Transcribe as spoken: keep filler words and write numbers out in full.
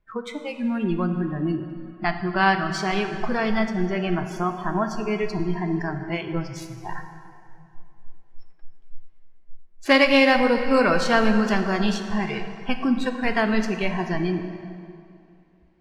초대 규모 인원 훈련은 나토가 러시아의 우크라이나 전쟁에 맞서 방어 체계를 정비하는 가운데 이루어졌습니다. 세르게이 라브로프 러시아 외무장관이 십팔 일 해군 측 회담을 재개하자는